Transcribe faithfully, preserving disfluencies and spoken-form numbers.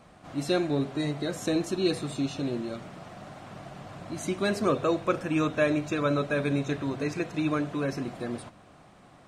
इसे हम बोलते हैं क्या, सेंसरी एसोसिएशन एरिया। इस सीक्वेंस में होता है, ऊपर थ्री होता है, नीचे वन होता है, फिर नीचे टू होता है, इसलिए थ्री वन टू ऐसे लिखते हैं हम इसको।